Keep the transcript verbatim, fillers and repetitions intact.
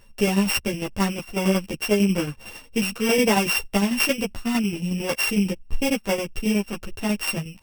gasping upon the floor of the chamber, his great eyes fastened upon me in what seemed a pitiful appeal for protection.